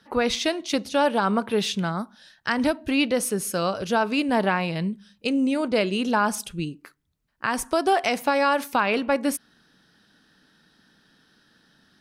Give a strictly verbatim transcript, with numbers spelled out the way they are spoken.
Question Chitra Ramakrishna and her predecessor Ravi Narayan in New Delhi last week. As per the F I R filed by the